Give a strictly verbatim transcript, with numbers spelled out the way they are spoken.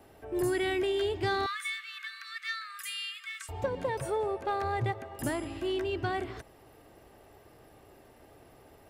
मुरळीगानविनोद वेदस्तुत भूपाद बर्हिनि बर्ह